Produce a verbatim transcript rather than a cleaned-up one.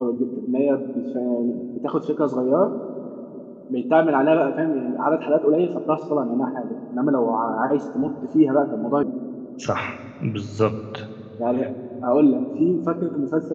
آه جدًا، إن هي بتف بتاخد فكرة صغيرة بتعمل عليها بقى فاهم، يعني عدد حلقات قليل فبتعرف تطلّع منها حاجة، إنّما لو ع عايز تمُط فيها بقى فالموضوع صح، بالضبط. يعني هاقول لك، في فاكر مسلسل